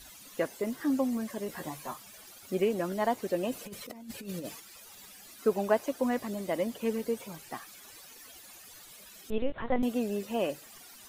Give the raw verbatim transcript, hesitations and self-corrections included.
겹든 항복문서를 받아서 이를 명나라 조정에 제출한 뒤에 조공과 책봉을 받는다는 계획을 세웠다. 이를 받아내기 위해